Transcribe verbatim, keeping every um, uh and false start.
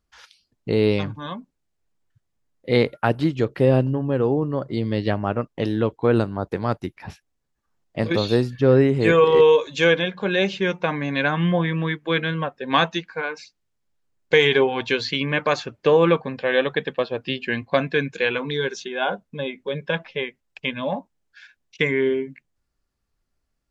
Eh, Ajá. eh, Allí yo quedé número uno y me llamaron el loco de las matemáticas. Uy, Entonces yo dije, eh, yo, yo en el colegio también era muy, muy bueno en matemáticas, pero yo sí me pasó todo lo contrario a lo que te pasó a ti. Yo en cuanto entré a la universidad me di cuenta que, que no,